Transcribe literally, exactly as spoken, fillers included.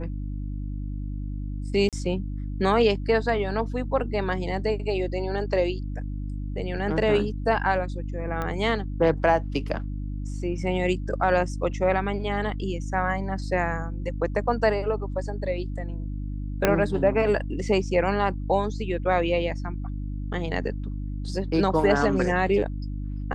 Sí, sí. No, y es que, o sea, yo no fui porque imagínate que yo tenía una entrevista. Tenía una Ajá. entrevista a las ocho de la mañana. De práctica. Sí, señorito, a las ocho de la mañana y esa vaina, o sea, después te contaré lo que fue esa entrevista, niño. Pero resulta Ujú. que la- se hicieron las once y yo todavía ya zampa. Imagínate tú. Entonces Y no con fui al hambre. seminario.